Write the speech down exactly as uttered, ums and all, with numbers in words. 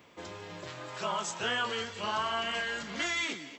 'Cause they'll reply me.